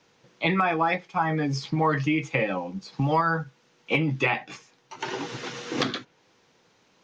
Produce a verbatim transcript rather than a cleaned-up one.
in my lifetime is more detailed, more in-depth.